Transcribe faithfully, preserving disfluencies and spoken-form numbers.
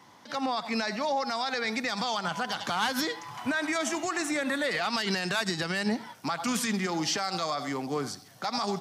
kama wakina Joho na wale wengine ambao wanataka kazi, na ndio shughuli ziendelee. Ama inaendaje jameni? Matusi ndio ushanga wa viongozi. Kama